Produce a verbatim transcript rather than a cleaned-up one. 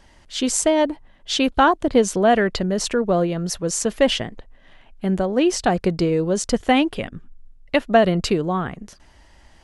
She said she thought that his letter to Mister Williams was sufficient, and the least I could do was to thank him, if but in two lines.